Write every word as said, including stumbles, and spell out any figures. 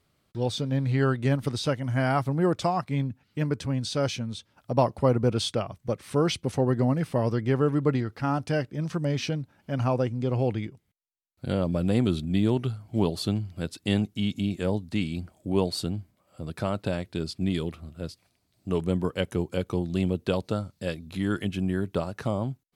Wilson in here again for the second half, and we were talking in between sessions about quite a bit of stuff. But first, before we go any farther, give everybody your contact information and how they can get a hold of you. Uh, my name is Neeld Wilson. That's N E E L D, Wilson. Uh, the contact is Neeld, that's November Echo Echo Lima Delta, at gear engineer dot com.